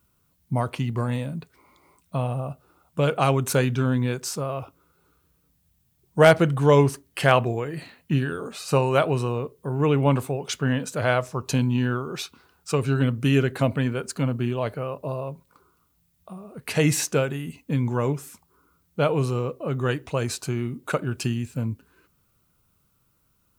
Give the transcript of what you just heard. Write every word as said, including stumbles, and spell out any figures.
marquee brand. Uh, but I would say during its uh, rapid growth cowboy years. So that was a, a really wonderful experience to have for ten years. So if you're going to be at a company that's going to be like a, a, a case study in growth, that was a, a great place to cut your teeth and